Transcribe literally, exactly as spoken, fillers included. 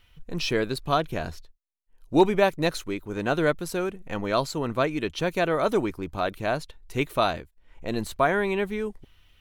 and share this podcast. We'll be back next week with another episode, and we also invite you to check out our other weekly podcast, Take Five, an inspiring interview